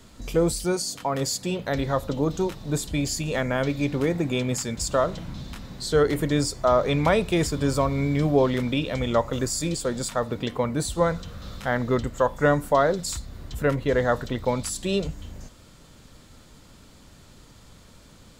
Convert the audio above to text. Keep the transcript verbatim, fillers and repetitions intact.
Close this on your Steam and you have to go to this P C and navigate where the game is installed. So if it is, uh, in my case, it is on new volume D, I mean local disk C, so I just have to click on this one and go to program files. From here I have to click on Steam.